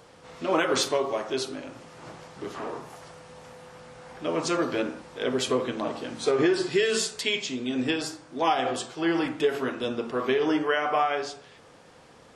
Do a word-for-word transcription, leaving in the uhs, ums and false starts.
No one ever spoke like this man before. No one's ever been ever spoken like him. So his his teaching in his life was clearly different than the prevailing rabbis